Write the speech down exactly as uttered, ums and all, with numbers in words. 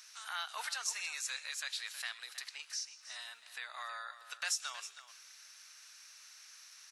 Uh, overtone singing is, a, is actually a family of techniques, and there are the best known